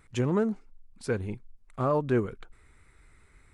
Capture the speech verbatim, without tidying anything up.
"Gentlemen," said he, "I'll do it."